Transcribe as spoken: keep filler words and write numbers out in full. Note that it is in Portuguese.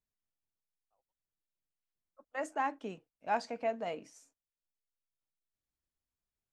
O preço daqui, eu acho que aqui é dez.